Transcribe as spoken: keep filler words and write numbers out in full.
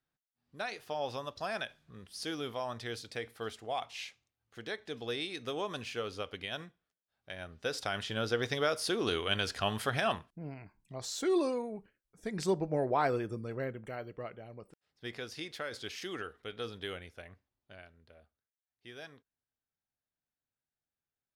Night falls on the planet, and Sulu volunteers to take first watch. Predictably, the woman shows up again, and this time she knows everything about Sulu and has come for him. Hmm. Now, Sulu thinks a little bit more wily than the random guy they brought down with them. It's because he tries to shoot her, but it doesn't do anything. And uh, he then...